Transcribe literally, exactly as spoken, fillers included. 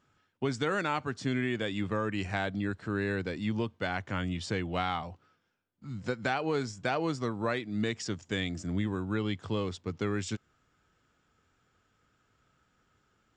Was there an opportunity that you've already had in your career that you look back on and you say, wow, that that was, that was the right mix of things and we were really close, but there was just